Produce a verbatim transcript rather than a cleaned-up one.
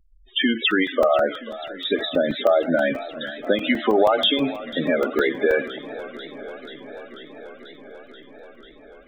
two three five, six nine five nine. Thank you for watching and have a great day.